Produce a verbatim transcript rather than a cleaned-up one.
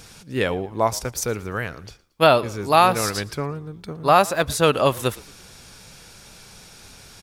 Yeah, well, last episode of the round. Well, last, you know what I mean? last episode of the